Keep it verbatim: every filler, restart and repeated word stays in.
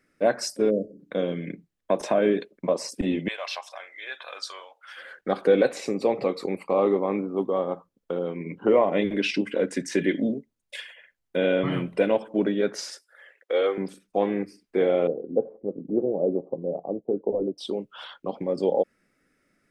stärkste ähm, Partei, was die Wählerschaft angeht. Also nach der letzten Sonntagsumfrage waren sie sogar ähm, höher eingestuft als die C D U. Ah ja. Ähm, dennoch wurde jetzt ähm, von der letzten Regierung, also von der Ampelkoalition, nochmal so